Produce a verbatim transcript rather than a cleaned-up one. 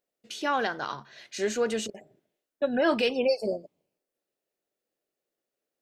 漂亮的啊，只是说就是就没有给你那种